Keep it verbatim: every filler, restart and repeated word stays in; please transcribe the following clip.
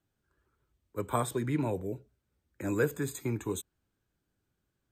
but possibly be mobile and lift this team to a